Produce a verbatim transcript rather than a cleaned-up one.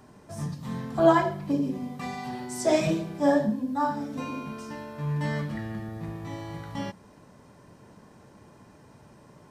politely say goodnight.